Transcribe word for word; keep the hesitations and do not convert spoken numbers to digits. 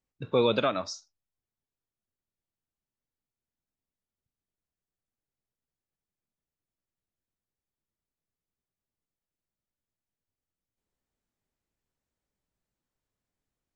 de Juego de Tronos.